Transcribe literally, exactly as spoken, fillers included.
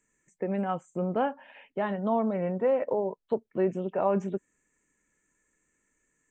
sistemin aslında yani normalinde o toplayıcılık, avcılık